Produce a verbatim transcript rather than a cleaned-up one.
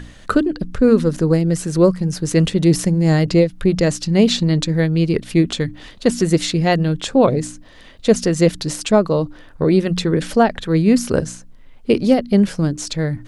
couldn't approve of the way Missus Wilkins was introducing the idea of predestination into her immediate future, just as if she had no choice, just as if to struggle or even to reflect were useless. It yet influenced her.